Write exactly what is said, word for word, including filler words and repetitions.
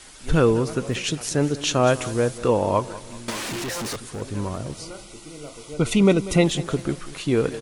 proposed that they should send the child to Red Dog, a distance of forty miles, where female attention could be procured.